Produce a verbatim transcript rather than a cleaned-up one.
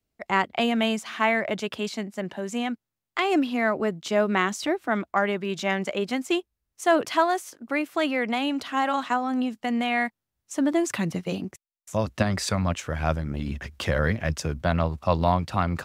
at A M A's Higher Education Symposium. I am here with Joe Master from R W Jones Agency. So tell us briefly your name, title, how long you've been there, some of those kinds of things. Well, thanks so much for having me, Carrie. It's been a, a long time